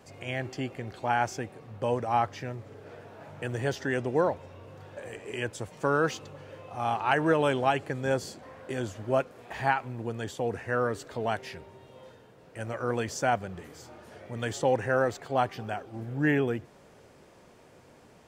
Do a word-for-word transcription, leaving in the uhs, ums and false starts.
Antique and classic boat auction in the history of the world. It's a first. Uh, I really liken this is what happened when they sold Harrah's Collection in the early seventies. When they sold Harrah's Collection, that really